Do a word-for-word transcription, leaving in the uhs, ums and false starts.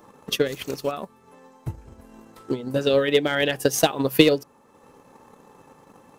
situation as well. I mean, there's already a Marinetta sat on the field.